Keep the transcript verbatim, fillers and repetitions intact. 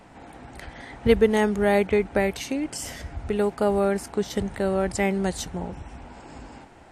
ribbon embroidered bed sheets, pillow covers, cushion covers, and much more.